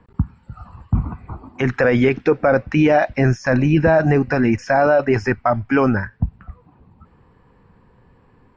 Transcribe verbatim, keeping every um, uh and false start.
El trayecto partía en salida neutralizada desde Pamplona.